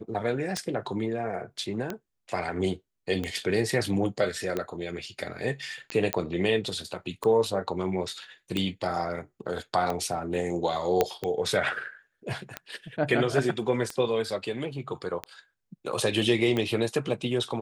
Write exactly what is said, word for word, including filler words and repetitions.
La realidad es que la comida china, para mí, en mi experiencia, es muy parecida a la comida mexicana, ¿eh? Tiene condimentos, está picosa, comemos tripa, eh, panza, lengua, ojo, o sea, que no sé si tú comes todo eso aquí en México, pero, o sea, yo llegué y me dijeron, este platillo es como